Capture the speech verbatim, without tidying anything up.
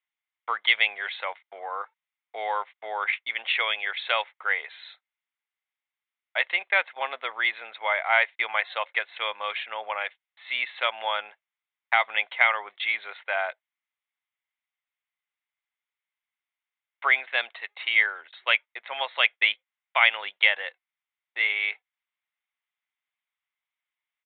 forgiving yourself for, or for even showing yourself grace. I think that's one of the reasons why I feel myself get so emotional when I see someone have an encounter with Jesus that brings them to tears. Like, it's almost like they finally get it. They